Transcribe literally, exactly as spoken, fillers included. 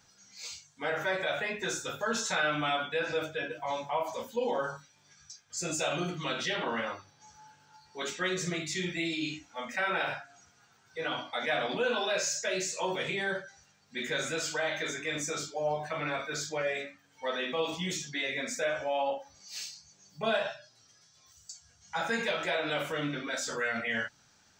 Matter of fact, I think this is the first time I've deadlifted on, off the floor since I moved my gym around. Which brings me to the, I'm kind of, you know, I got a little less space over here because this rack is against this wall coming out this way, where they both used to be against that wall. But I think I've got enough room to mess around here.